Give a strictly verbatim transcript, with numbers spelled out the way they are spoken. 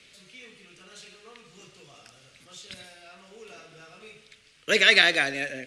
רגע, רגע, רגע.